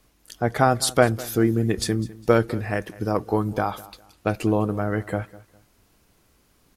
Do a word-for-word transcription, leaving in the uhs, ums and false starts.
I can't spend three minutes in Birkenhead without going daft, let alone America.